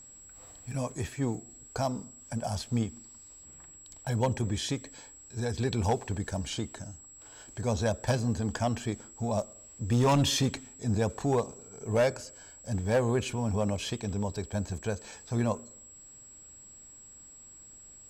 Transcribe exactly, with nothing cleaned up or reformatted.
You know, if you come and ask me, I want to be Sikh, there's little hope to become Sikh, huh? Because there are peasants in country who are beyond Sikh in their poor rags, and very rich women who are not Sikh in the most expensive dress. So, you know,